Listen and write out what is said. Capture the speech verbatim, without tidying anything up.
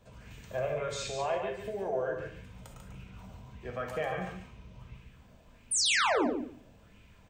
And I'm going to slide it forward if I can.